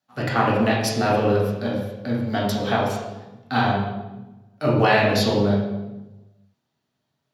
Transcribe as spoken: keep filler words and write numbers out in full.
the kind of next level of of of mental health, um, awareness almo